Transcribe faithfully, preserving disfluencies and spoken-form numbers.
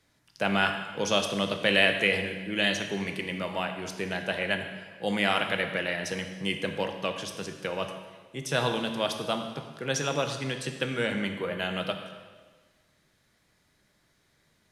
tämä osasto noita pelejä tehnyt yleensä kumminkin nimenomaan justiin näitä heidän omia arcade-pelejänsä, niin niiden porttauksesta sitten ovat itse halunneet vastata, mutta kyllä sillä varsinkin nyt sitten myöhemmin, kun enää noita